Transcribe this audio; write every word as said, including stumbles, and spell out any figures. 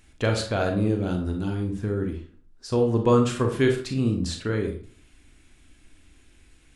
Just got in on the nine thirty. Sold a bunch for fifteen straight.